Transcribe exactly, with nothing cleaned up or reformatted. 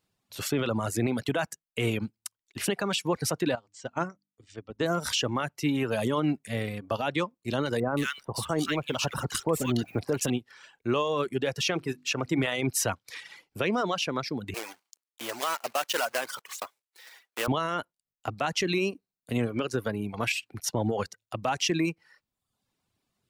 לצופים ולמאזינים, את יודעת, לפני כמה שבועות נסעתי להרצאה, ובדרך שמעתי ראיון ברדיו, אילנה דיין, שוחחה עם אמא של אחת החטופות, אני מתנצל שאני לא יודע את השם, כי שמעתי מהאמצע, והאמא אמרה שם משהו מדהים, היא אמרה, הבת שלה עדיין חטופה, והיא אמרה, הבת שלי, אני אומר את זה ואני ממש מצמרמורת, הבת שלי